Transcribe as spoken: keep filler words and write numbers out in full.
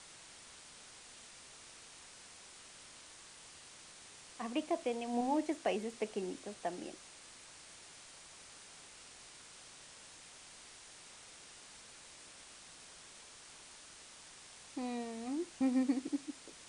África tiene muchos países pequeñitos también. Mm.